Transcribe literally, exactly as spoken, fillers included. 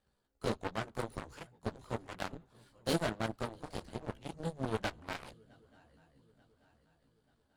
Cửa của ban công phòng khách cũng không có đóng. Tới gần ban công có thể thấy một ít nước mưa đọng lại.